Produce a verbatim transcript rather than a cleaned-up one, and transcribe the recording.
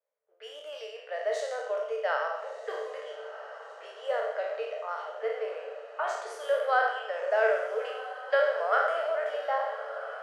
ಬೀದಿಲಿ ಪ್ರದರ್ಶನ ಕೊಡ್ತಿದ್ದ ಆ ಪುಟ್ಟ ಹುಡುಗಿ ಬಿಗಿಯಾಗಿ ಕಟ್ಟಿದ ಆ ಹಗ್ಗದ ಮೇಲೆ ಅಷ್ಟು ಸುಲಭವಾಗಿ ನಡೆದಾಡೋದು ನೋಡಿ ನಂಗೆ ಮಾತೇ ಹೊರಡ್ಲಿಲ್ಲ.